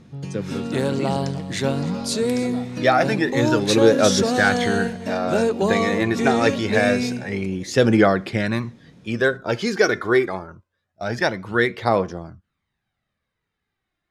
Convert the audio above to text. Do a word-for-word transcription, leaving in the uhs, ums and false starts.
Yeah, I think it is a little bit of the stature uh, thing, and it's not like he has a seventy-yard cannon either. Like, he's got a great arm. Uh, he's got a great college arm.